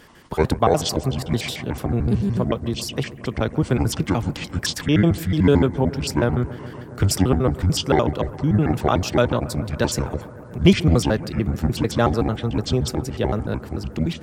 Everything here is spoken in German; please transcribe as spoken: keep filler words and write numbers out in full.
breite Basis offensichtlich von, von Leuten, die es echt total cool finden. Es gibt auch wirklich extrem viele Poetry Slam Künstlerinnen und Künstler und auch Bühnen und Veranstalter und so, die das ja auch nicht nur seit eben fünf, sechs Jahren, sondern schon seit zehn, zwanzig Jahren quasi durch